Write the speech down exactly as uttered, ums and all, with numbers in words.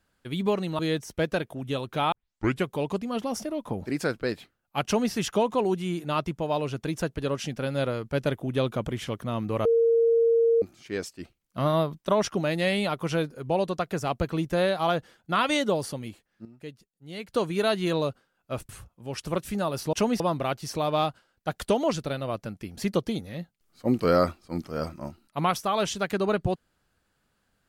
Výborný mladík Peter Kúdelka. Peťo, koľko ty máš vlastne rokov? tridsaťpäť. A čo myslíš, koľko ľudí nátipovalo, že tridsaťpäťročný tréner Peter Kúdelka prišiel k nám do rady? Šiesti. Uh, trošku menej, akože bolo to také zapeklité, ale naviedol som ich. Keď niekto vyradil vo štvrťfinále Slo- čo myslí vám Bratislava, tak kto môže trénovať ten tým? Si to ty, nie? Som to ja, som to ja, no. A máš stále ešte také dobré pod...